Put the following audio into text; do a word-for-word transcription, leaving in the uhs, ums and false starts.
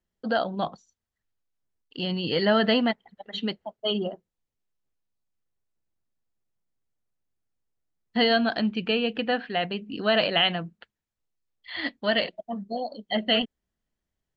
ده او نقص، يعني اللي هو دايما انا مش متكفيه. هي انا انت جايه كده في لعبتي ورق العنب. ورق العنب ده الاساس.